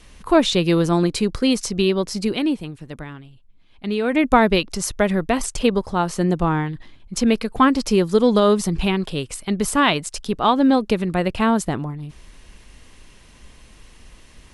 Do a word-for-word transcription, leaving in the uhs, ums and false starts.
Of course, Shegu was only too pleased to be able to do anything for the brownie, and he ordered Barbaik to spread her best tablecloths in the barn, and to make a quantity of little loaves and pancakes, and besides, to keep all the milk given by the cows that morning.